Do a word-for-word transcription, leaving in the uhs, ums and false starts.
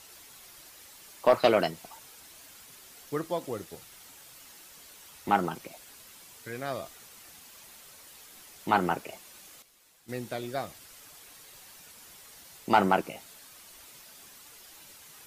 Jorge Lorenzo. Cuerpo a cuerpo. Marc Márquez. Frenada. Marc Márquez. Mentalidad. Marc Márquez.